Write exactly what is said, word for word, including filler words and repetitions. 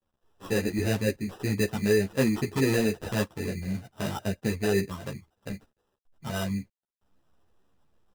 So that you have like these two different moves. Oh, you could do those to help you, and uh, I could go on them. So, um,